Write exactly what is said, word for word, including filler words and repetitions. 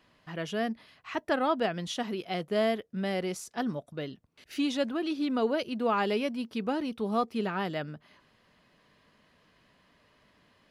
مهرجان حتى الرابع من شهر آذار مارس المقبل. في جدوله موائد على يد كبار طهاة العالم